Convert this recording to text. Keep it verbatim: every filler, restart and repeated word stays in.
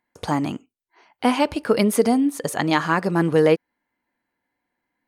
planning. A happy coincidence, as Anja Hagemann will later